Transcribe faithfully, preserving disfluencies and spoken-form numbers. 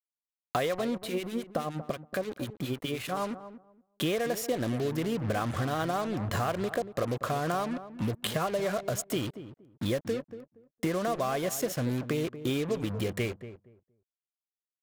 अयवञ्चेरी ताम्प्रक्कल् इत्येतेषां केरलस्य नम्बूदिरी ब्राह्मणानां धार्मिकप्रमुखाणां मुख्यालयः अस्ति यत् तिरुणवायस्य समीपे एव विद्यते।